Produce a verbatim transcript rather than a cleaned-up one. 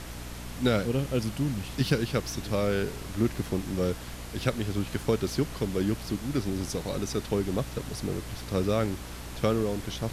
Nein. Oder? Also du nicht. Ich, ich habe es total blöd gefunden, weil ich habe mich natürlich gefreut, dass Jupp kommt, weil Jupp so gut ist und das ist auch alles sehr toll gemacht hat, muss man wirklich total sagen. Turnaround geschafft.